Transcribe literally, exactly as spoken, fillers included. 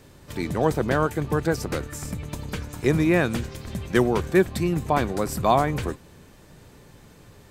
North American participants. In the end, there were fifteen finalists vying for